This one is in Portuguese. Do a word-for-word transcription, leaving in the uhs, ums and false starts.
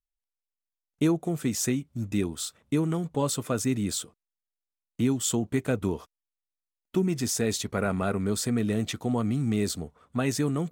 Eu confessei, Deus, eu não posso fazer isso. Eu sou pecador. Tu me disseste para amar o meu semelhante como a mim mesmo, mas eu não